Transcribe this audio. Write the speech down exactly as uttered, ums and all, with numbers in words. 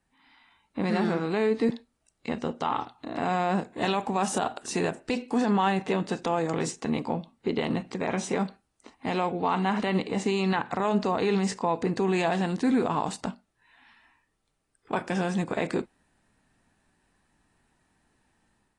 Ja mitä mm. sieltä löytyi. Ja tota, ää, elokuvassa siitä pikkusen mainittiin, mutta se toi oli sitten niinku pidennetty versio elokuvaan nähden. Ja siinä Ron tuo ilmiskoopin tuliaisena Tylyahosta. Vaikka se olisi niinku Egypti.